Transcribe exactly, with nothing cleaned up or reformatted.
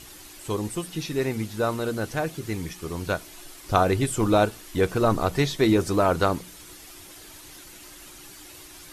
Sorumsuz kişilerin vicdanlarına terk edilmiş durumda. Tarihi surlar yakılan ateş ve yazılardan